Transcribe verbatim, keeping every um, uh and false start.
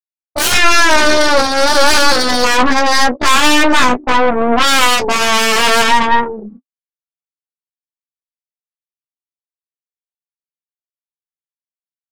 كان توابا